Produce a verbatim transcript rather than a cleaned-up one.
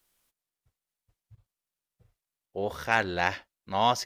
Ojalá. No, sí